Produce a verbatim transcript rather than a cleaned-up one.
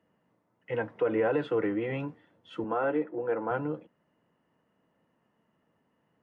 En la actualidad le sobreviven su madre, un hermano